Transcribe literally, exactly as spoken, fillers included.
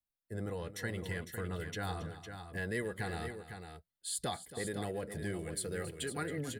in the middle of training camp for another job, and they were kind of stuck. They didn't know what to do, and so they're like, why don't you just